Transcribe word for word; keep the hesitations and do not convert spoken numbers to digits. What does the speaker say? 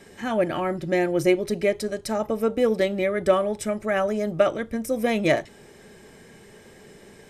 How an armed man was able to get to the top of a building near a Donald Trump rally in Butler, Pennsylvania.